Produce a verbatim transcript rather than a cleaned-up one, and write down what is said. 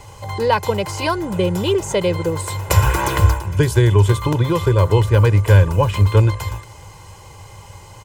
La conexión de mil cerebros. Desde los estudios de La Voz de América en Washington,